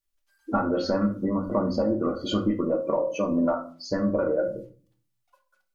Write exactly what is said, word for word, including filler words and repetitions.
Andersen dimostrò in seguito lo stesso tipo di approccio nella Sempreverde.